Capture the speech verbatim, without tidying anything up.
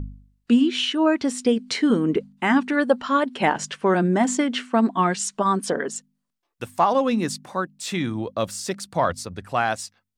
Be sure to stay tuned after the podcast for a message from our sponsors. The following is part two of six parts of the class,